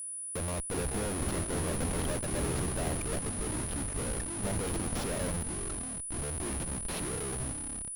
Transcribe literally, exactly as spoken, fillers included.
Ja mä ajattelin, että joulukuun pohjalta pohjalta paljon sitäkin, että mahdollisuuksia on.